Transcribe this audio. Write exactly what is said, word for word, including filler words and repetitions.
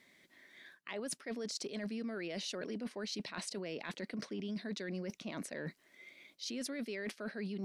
I was privileged to interview Maria shortly before she passed away after completing her journey with cancer. She is revered for her unique